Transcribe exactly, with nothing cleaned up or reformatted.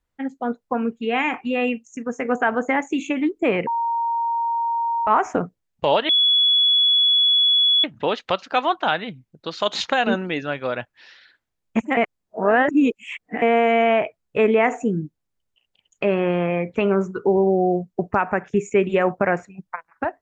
respondo como que é, e aí, se você gostar, você assiste ele inteiro. Posso? Pode, pode, pode ficar à vontade. Eu tô só te esperando mesmo agora. Oi. É, ele é assim, é, tem os- o, o Papa que seria o próximo Papa,